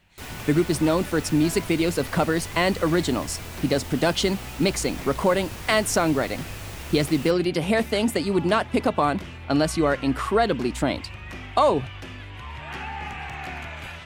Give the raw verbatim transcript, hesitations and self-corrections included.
The group is known for its music videos of covers and originals. He does production, mixing, recording, and songwriting. He has the ability to hear things that you would not pick up on unless you are incredibly trained. Oh!